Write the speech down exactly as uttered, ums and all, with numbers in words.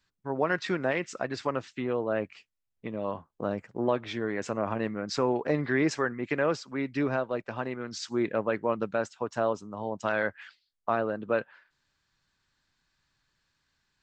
for one or two nights, I just want to feel like, you know, like luxurious on our honeymoon. So in Greece, we're in Mykonos, we do have like the honeymoon suite of like one of the best hotels in the whole entire island. But